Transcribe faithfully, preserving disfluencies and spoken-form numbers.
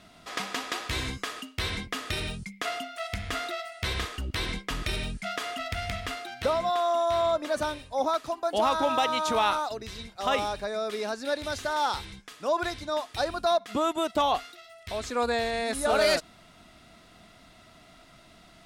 どうも皆さん、おはこんばんちは。おはこんばんにちは。オリジンアワー火曜日始まりました、はい、ノーブレーキのあゆむとブーブーとおしろです。お願いします。